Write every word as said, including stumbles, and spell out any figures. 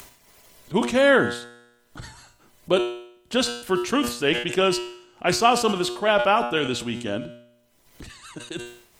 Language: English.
Who cares? But just for truth's sake, because I saw some of this crap out there this weekend.